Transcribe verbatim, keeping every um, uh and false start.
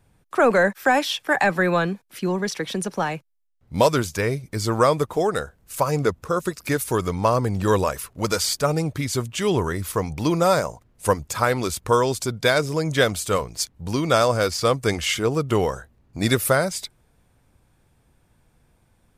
Kroger, fresh for everyone. Fuel restrictions apply. Mother's Day is around the corner. Find the perfect gift for the mom in your life with a stunning piece of jewelry from Blue Nile. From timeless pearls to dazzling gemstones, Blue Nile has something she'll adore. Need it fast?